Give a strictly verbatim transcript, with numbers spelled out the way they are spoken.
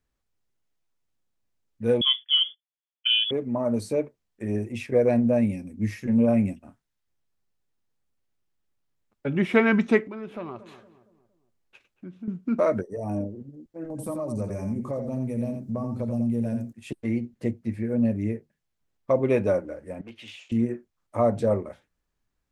Devlet maalesef e, işverenden yana, güçlüden yana. E, Düşene bir tekmeli sanat. Tabii yani umursamazlar yani yukarıdan gelen, bankadan gelen şeyi, teklifi, öneriyi kabul ederler. Yani bir kişiyi harcarlar.